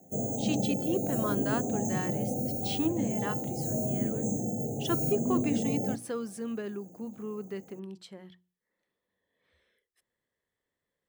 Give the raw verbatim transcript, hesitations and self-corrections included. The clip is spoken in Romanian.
și citi pe mandatul de arest cine era prizonierul, șopti cu obișnuitul său zâmbet lugubru de temnicer.